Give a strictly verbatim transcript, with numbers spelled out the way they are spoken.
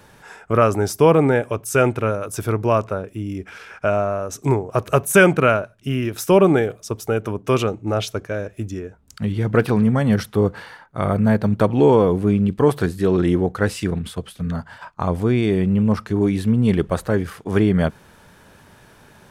в разные стороны, от центра циферблата и, э, ну, от, от центра и в стороны, собственно, это вот тоже наша такая идея. Я обратил внимание, что на этом табло вы не просто сделали его красивым, собственно, а вы немножко его изменили, поставив время.